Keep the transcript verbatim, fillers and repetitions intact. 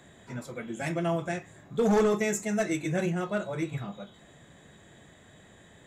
नसों का डिजाइन बना होता है। दो होल होते हैं इसके अंदर, एक इधर यहाँ पर और एक यहाँ पर।